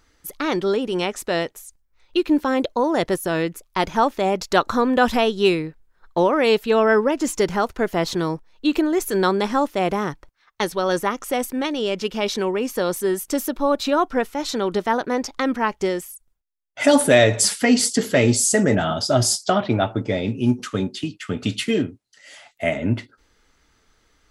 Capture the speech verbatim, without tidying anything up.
and leading experts. You can find all episodes at health ed dot com dot a u. Or if you're a registered health professional, you can listen on the Health Ed app, as well as access many educational resources to support your professional development and practice. Health Ed's face-to-face seminars are starting up again in twenty twenty-two, and